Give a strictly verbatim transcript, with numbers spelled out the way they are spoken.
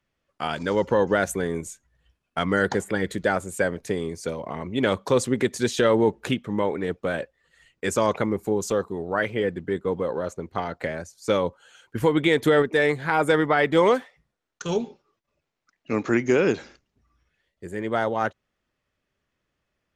uh, Nova Pro Wrestling's American Slam two thousand seventeen. So, um, you know, closer we get to the show, we'll keep promoting it, but it's all coming full circle right here at the Big Gold Belt Wrestling Podcast. So before we get into everything, how's everybody doing? Cool. Doing pretty good. Is anybody watching?